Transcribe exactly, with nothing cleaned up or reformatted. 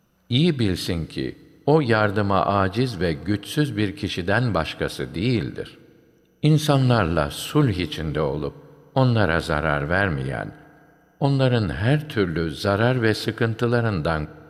İyi bilsin ki, o yardıma aciz ve güçsüz bir kişiden başkası değildir. İnsanlarla sulh içinde olup, onlara zarar vermeyen, onların her türlü zarar ve sıkıntılarından